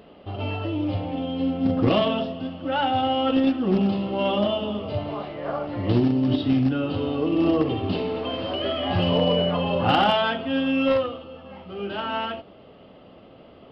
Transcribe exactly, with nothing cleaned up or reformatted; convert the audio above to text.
Across the crowded room was Lucy Love. I could look, but I